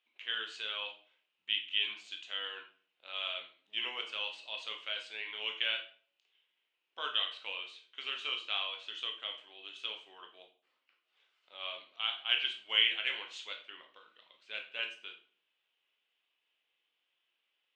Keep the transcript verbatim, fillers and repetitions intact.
carousel begins to turn. Uh, you know what's else also fascinating to look at? Bird Dog's clothes, because they're so stylish, they're so comfortable, they're so affordable. Um, I, I just wait. I didn't want to sweat through my Bird Dogs. That that's the